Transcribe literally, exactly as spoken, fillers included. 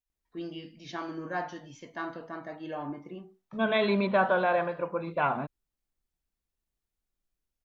quindi diciamo in un raggio di settanta ottanta chilometri. Non è limitato all'area metropolitana?